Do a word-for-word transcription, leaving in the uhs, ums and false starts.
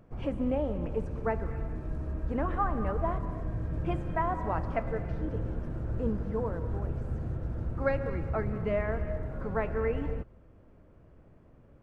His name is Gregory. You know how I know that? His Fazwatch kept repeating it in your voice. Gregory, are you there? Gregory?